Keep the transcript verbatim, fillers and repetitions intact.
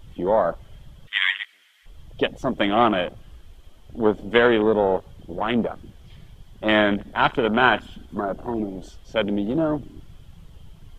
if you are, you know, you can get something on it with very little wind-up. And after the match, my opponents said to me, you know,